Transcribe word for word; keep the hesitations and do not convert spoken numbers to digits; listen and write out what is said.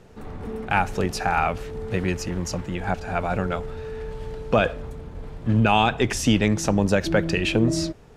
athletes have. Maybe it's even something you have to have, I don't know. But not exceeding someone's expectations